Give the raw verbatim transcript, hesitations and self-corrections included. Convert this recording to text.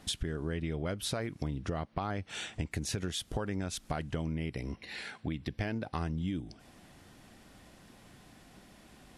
Spirit Radio website when you drop by, and consider supporting us by donating. We depend on you.